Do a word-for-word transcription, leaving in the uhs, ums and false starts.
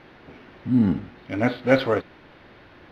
Hmm. And that's that's where I